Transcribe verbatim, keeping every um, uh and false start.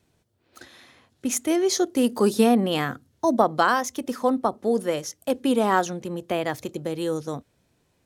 Πιστεύεις ότι η οικογένεια, ο μπαμπάς και τυχόν παππούδες επηρεάζουν τη μητέρα αυτή την περίοδο?